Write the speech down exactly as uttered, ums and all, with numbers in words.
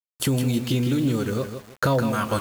cung I kin lunyodo ka omako